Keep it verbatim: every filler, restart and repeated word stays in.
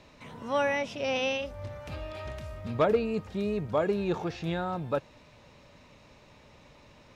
बड़ी ईद की बड़ी खुशियां।